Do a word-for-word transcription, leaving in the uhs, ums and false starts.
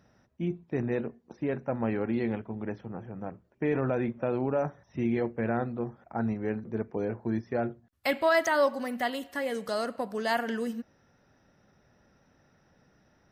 y tener cierta mayoría en el Congreso Nacional. Pero la dictadura sigue operando a nivel del Poder Judicial. El poeta, documentalista y educador popular Luis